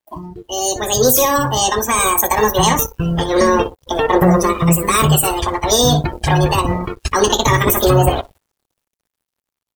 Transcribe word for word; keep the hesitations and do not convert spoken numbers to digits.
Eh, pues de inicio eh, vamos a soltar unos videos, eh, uno que pronto vamos a presentar, que es el de cuando te vi, proveniente a un E P que trabajamos a finales de